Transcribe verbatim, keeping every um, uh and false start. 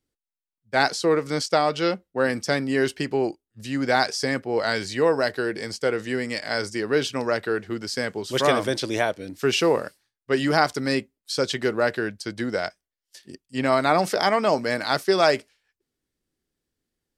that sort of nostalgia, where in ten years people view that sample as your record instead of viewing it as the original record who the sample's Which from. Which can eventually happen. For sure. But you have to make such a good record to do that. You know, and I don't I don't know, man. I feel like